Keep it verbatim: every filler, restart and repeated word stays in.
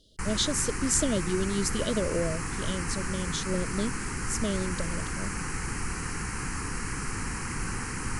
I shall sit beside you and use the other oar, he answered nonchalantly, smiling down at her.